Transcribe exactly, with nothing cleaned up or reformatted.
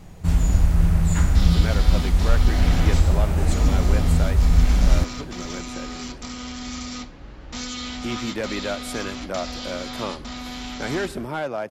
As a matter of public record, you can get a lot of this on my website. Uh, what is my website? E P W dot senate dot com. Now here are some highlights.